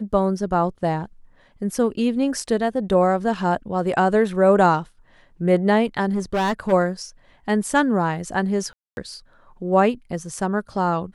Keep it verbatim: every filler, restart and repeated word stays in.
bones about that. And so Evening stood at the door of the hut while the others rode off, Midnight on his black horse, and Sunrise on his horse, white as a summer cloud.